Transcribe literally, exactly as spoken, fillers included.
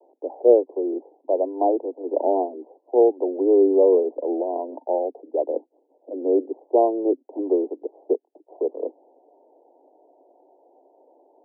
The Heracles, by the might of his arms, pulled the weary rowers along all together, and made the strong-knit timbers of the ship to quiver.